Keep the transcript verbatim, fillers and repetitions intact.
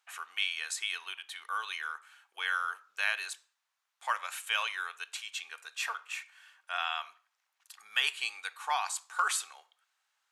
for me, as he alluded to earlier, where that is part of a failure of the teaching of the church. Um, making the cross personal